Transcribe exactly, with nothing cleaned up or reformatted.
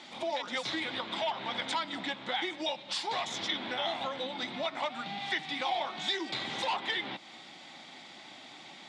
And he'll be in your car by the time you get back. He won't trust you now. For only one hundred fifty dollars, you fucking...